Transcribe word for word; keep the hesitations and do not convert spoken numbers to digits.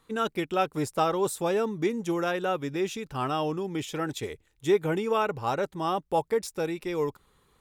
ના કેટલાક વિસ્તારો સ્વયં બિન જોડાયેલા વિદેશી થાણાઓનું મિશ્રણ છે, જે ઘણીવાર ભારતમાં 'પોકેટ્સ' તરીકે ઓળખાય છે.